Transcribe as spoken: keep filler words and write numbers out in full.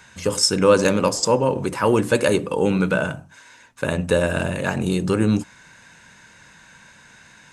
الشخص اللي هو زعيم العصابة وبيتحول فجأة يبقى أم بقى. فأنت يعني دور الم...